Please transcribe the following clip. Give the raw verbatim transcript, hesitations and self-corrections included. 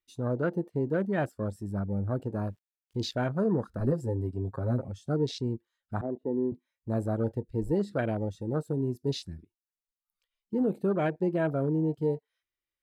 پیشنهادات تعدادی از فارسی زبان‌ها که در کشورهای مختلف زندگی می‌کنند آشنا بشیم و همچنین نظرات پزشک و روانشناس رو نیز بشنویم. یه نکته رو باید بگم و اون اینه که